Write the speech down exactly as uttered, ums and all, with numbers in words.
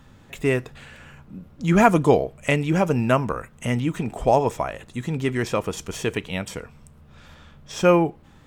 You have a goal and you have a number and you can qualify it. You can give yourself a specific answer. So